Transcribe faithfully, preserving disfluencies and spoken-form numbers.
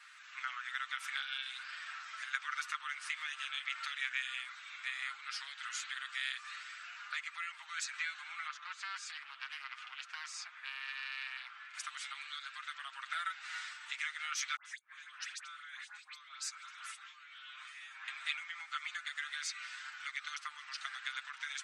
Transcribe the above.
No, yo creo que al final el deporte está por encima y ya no hay victoria de, de unos u otros. Yo creo que hay que poner un poco de sentido común en las cosas y, como te digo, los futbolistas eh, estamos en el mundo del deporte para aportar y creo que no nos situación en, en un mismo camino, que creo que es lo que todos estamos buscando, que el deporte